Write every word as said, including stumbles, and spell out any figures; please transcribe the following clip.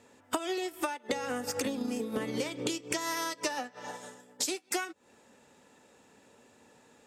Only for dance, screaming my Lady Gaga. She come.